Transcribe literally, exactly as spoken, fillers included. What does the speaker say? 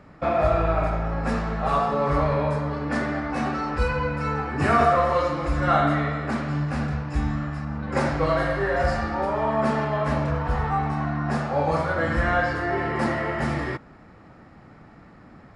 Απορώ, νιώθω πως μου κάνει τον εκβιασμό, όμως δεν με νοιάζει.